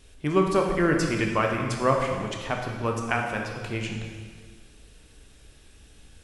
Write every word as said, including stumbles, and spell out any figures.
He looked up, irritated by the interruption which Captain Blood's advent occasioned.